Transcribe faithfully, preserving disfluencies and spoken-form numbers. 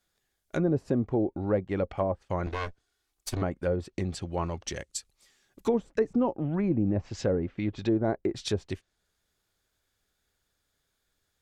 and then a simple regular pathfinder to make those into one object. Of course, it's not really necessary for you to do that. It's just if